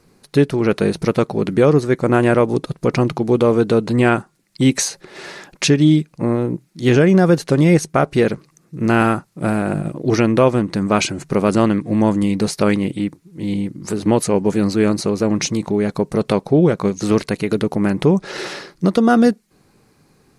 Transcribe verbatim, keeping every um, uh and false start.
tytuł, że to jest protokół odbioru z wykonania robót od początku budowy do dnia X, czyli jeżeli nawet to nie jest papier na e, urzędowym, tym waszym wprowadzonym umownie i dostojnie i, i z mocą obowiązującą załączniku jako protokół, jako wzór takiego dokumentu, no to mamy